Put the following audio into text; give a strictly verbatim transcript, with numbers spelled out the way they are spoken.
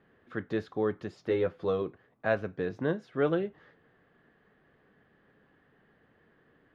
for Discord to stay afloat as a business, really.